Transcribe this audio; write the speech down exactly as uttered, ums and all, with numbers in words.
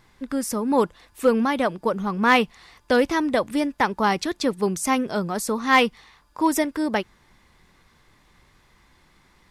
cư số một, phường Mai Động, quận Hoàng Mai, tới thăm động viên tặng quà chốt trực vùng xanh ở ngõ số hai, khu dân cư Bạch